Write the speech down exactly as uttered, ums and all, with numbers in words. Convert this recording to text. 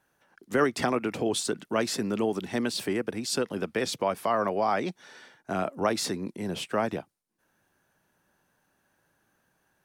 Very talented horse that race in the Northern Hemisphere, but he's certainly the best by far and away uh, racing in Australia.